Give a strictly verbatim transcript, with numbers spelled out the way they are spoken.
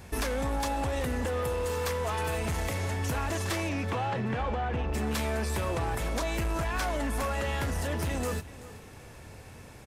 Through a window I try to speak, but nobody can hear, so I wait around for an answer to a